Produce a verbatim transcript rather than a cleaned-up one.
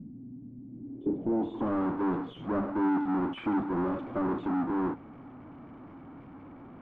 To four-star, the referees may choose the left peloton group.